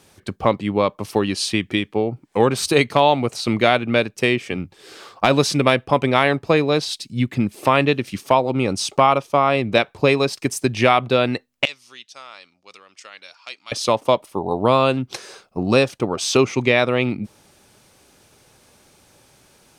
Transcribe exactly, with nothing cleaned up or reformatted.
to pump you up before you see people, or to stay calm with some guided meditation. I listen to my Pumping Iron playlist. You can find it if you follow me on Spotify. That playlist gets the job done every time, whether I'm trying to hype myself up for a run, a lift, or a social gathering.